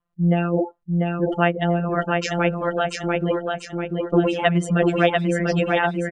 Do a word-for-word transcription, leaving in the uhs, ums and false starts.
No, no, replied Eleanor, I tried more, I tried more, I tried more, but we have as much right, have as much, we have